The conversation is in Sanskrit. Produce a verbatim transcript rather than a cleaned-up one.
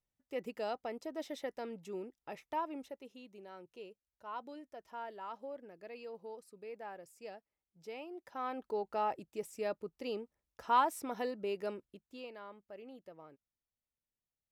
नवनवत्यधिक पञ्चदशशतं जून् अष्टाविंशतिः दिनाङ्के काबुल् तथा लाहोर् नगरयोः सुबेदारस्य ज़ैन् खान् कोका इत्यस्य पुत्रीं खास् महल् बेगम् इत्येनां परिणीतवान्।